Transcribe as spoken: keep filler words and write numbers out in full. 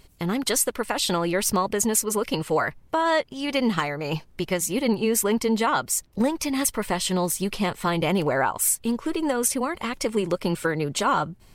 And I'm just the professional your small business was looking for. But you didn't hire me because you didn't use LinkedIn Jobs. LinkedIn has professionals you can't find anywhere else, including those who aren't actively looking for a new job,